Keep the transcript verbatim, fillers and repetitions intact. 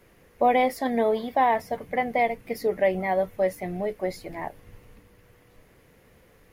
Por eso no iba a sorprender que su reinado fuese muy cuestionado.